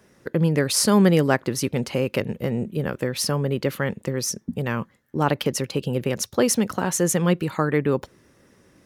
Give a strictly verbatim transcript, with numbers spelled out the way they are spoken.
I mean, there's so many electives you can take, and, and, you know, there's so many different, there's, you know, a lot of kids are taking advanced placement classes. It might be harder to apply